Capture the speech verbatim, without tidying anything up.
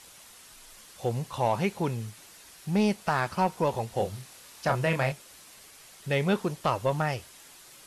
ผมขอให้คุณเมตตาครอบครัวของผมจำได้ไหมในเมื่อคุณตอบว่าไม่